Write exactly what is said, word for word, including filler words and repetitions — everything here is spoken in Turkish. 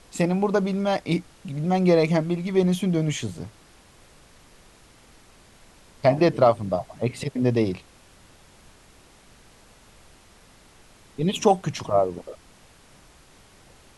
Senin burada bilme, bilmen gereken bilgi Venüs'ün dönüş hızı. Kendi etrafında ama. Ekseninde değil. Venüs çok küçük abi.